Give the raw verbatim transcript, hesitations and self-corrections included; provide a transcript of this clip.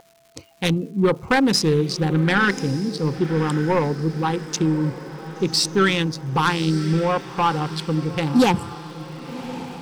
And your premise is that Americans, or people around the world, would like to experience buying more products from Japan. Yes.